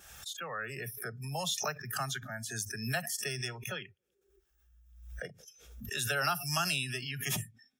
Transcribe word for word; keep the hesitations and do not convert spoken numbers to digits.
story if the most likely consequence is the next day they will kill you? Like, is there enough money that you could